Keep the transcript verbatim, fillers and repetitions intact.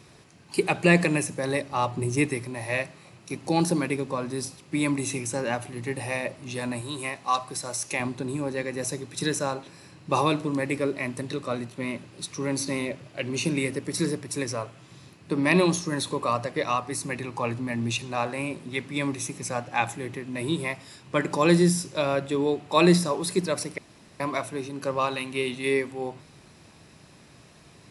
कि अप्लाई करने से पहले आपने ये देखना है कि कौन सा मेडिकल कॉलेज पीएमडीसी के साथ एफिलेटेड है या नहीं है, आपके साथ स्कैम तो नहीं हो जाएगा। जैसा कि पिछले साल Bahawalpur medical and dental college में स्टूडेंट्स ने एडमिशन लिए थे पिछले से पिछले साल, तो मैंने उन स्टूडेंट्स को कहा था कि आप इस मेडिकल कॉलेज में एडमिशन ना लें, ये पीएमडीसी के साथ एफिलेटेड नहीं है। बट कॉलेजेस जो वो कॉलेज था उसकी तरफ से हम एफिलेशन करवा लेंगे, ये वो